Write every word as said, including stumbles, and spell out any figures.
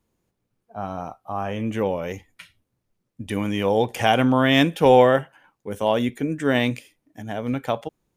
Uh, I enjoy doing the old catamaran tour with all you can drink and having a couple